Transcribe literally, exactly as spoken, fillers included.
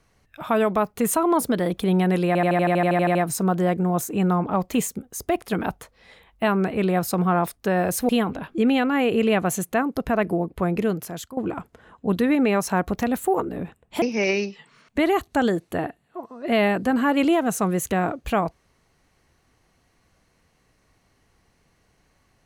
har jobbat tillsammans med dig kring en elev som har diagnos inom autismspektrumet. En elev som har haft svårigheter. Jemena är elevassistent och pedagog på en grundsärskola. Och du är med oss här på telefon nu. Hej, hej. Berätta lite. Den här eleven som vi ska prata